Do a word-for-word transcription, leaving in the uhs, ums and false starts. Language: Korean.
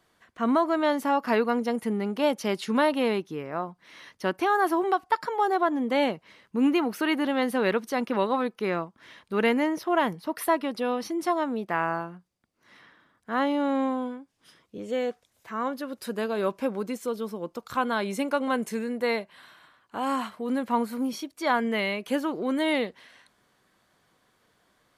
밥 먹으면서 가요광장 듣는 게 제 주말 계획이에요. 저 태어나서 혼밥 딱 한 번 해봤는데 뭉디 목소리 들으면서 외롭지 않게 먹어볼게요. 노래는 소란, 속삭여줘 신청합니다. 아유, 이제 다음 주부터 내가 옆에 못 있어줘서 어떡하나 이 생각만 드는데 아, 오늘 방송이 쉽지 않네. 계속 오늘